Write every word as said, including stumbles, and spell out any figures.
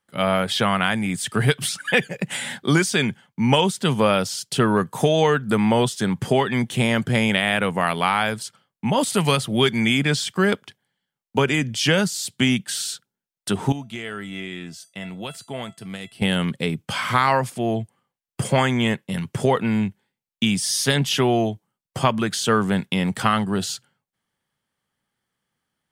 uh, Sean, I need scripts. Listen, most of us, to record the most important campaign ad of our lives, most of us wouldn't need a script, but it just speaks to who Gary is and what's going to make him a powerful, poignant, important, essential public servant in Congress.